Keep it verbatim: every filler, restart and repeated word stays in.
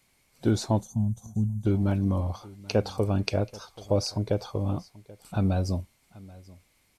deux cent trente route de Mallemort, quatre-vingt-quatre, trois cent quatre-vingts à Mazan